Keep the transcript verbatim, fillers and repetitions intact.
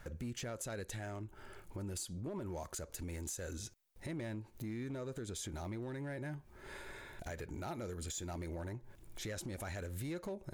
a beach outside of town when this woman walks up to me and says, "Hey man, do you know that there's a tsunami warning right now?" I did not know there was a tsunami warning. She asked me if I had a vehicle